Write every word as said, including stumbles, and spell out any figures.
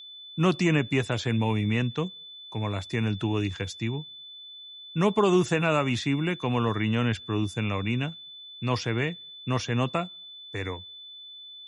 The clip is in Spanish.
no tiene piezas en movimiento, como las tiene el tubo digestivo, no produce nada visible, como los riñones producen la orina, no se ve, no se nota, pero